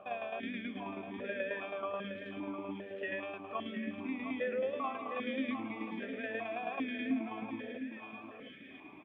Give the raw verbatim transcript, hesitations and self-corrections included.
και τον